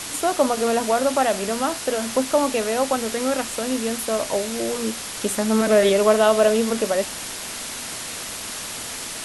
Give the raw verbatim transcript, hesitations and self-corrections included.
Eso como que me las guardo para mí nomás, pero después como que veo cuando tengo razón y pienso, uy, quizás no me lo debería haber guardado para mí porque parece